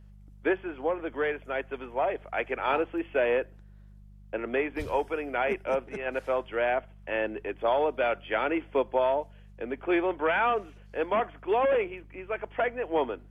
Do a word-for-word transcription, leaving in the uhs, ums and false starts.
This is one of the greatest nights of his life. I can honestly say it. An amazing opening night of the N F L draft, and it's all about Johnny Football and the Cleveland Browns. And Mark's glowing. He's, he's like a pregnant woman.